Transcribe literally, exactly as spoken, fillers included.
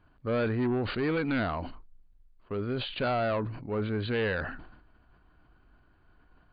but he will feel it now, for this child was his heir.